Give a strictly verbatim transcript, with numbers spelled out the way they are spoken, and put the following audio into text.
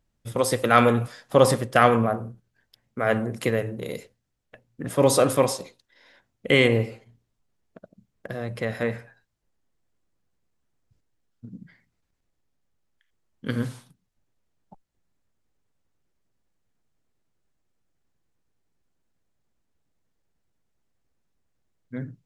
فرصي في العمل، فرصي في التعامل مع مع ال- كده ال- الفرص الفرص ايه. آه، كحي. مهم. مهم.